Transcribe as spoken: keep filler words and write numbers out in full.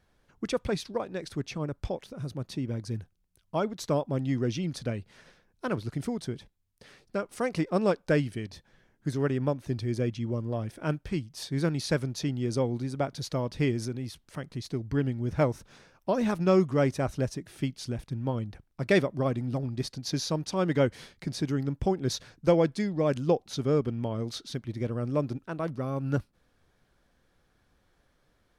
which I've placed right next to a china pot that has my tea bags in. I would start my new regime today, and I was looking forward to it. Now, frankly, unlike David, who's already a month into his A G one life, and Pete, who's only seventeen years old, he's about to start his, and he's frankly still brimming with health, I have no great athletic feats left in mind. I gave up riding long distances some time ago, considering them pointless, though I do ride lots of urban miles simply to get around London, and I run.